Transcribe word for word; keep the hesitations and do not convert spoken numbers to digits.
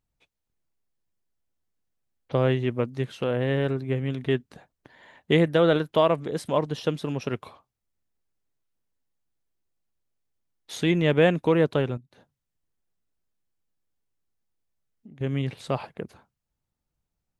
طيب اديك سؤال جميل جدا. ايه الدولة التي تعرف باسم ارض الشمس المشرقة؟ الصين، يابان، كوريا، تايلاند. جميل، صح كده.